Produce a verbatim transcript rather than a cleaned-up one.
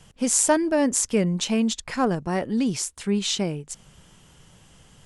His sunburnt skin changed color by at least three shades.